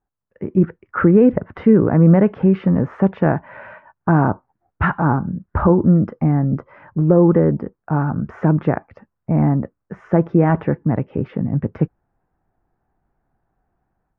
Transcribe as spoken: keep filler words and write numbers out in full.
creative too. I mean, medication is such a uh, p- um, potent and loaded um, subject, and psychiatric medication in particular.